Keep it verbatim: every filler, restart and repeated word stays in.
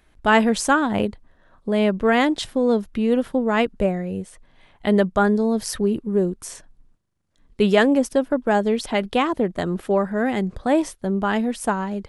By her side lay a branch full of beautiful ripe berries and a bundle of sweet roots. The youngest of her brothers had gathered them for her and placed them by her side.